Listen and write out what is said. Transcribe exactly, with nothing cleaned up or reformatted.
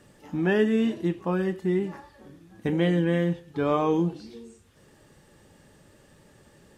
Many equality and many, many those